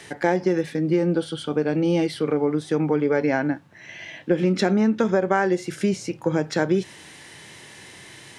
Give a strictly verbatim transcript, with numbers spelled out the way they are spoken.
la calle defendiendo su soberanía y su revolución bolivariana. Los linchamientos verbales y físicos a chavistas